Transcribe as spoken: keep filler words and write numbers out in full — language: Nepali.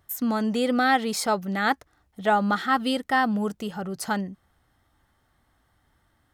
यस मन्दिरमा ऋषभनाथ र महावीरका मूर्तिहरू छन्।